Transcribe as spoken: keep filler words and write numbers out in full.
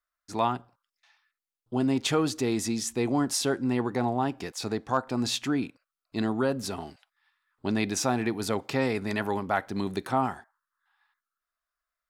lot. When they chose Daisy's, they weren't certain they were going to like it, so they parked on the street, in a red zone. When they decided it was okay, they never went back to move the car.